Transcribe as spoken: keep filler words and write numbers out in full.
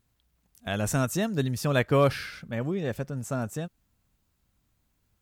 À la centième de l'émission La Coche. Ben oui, elle a fait une centième.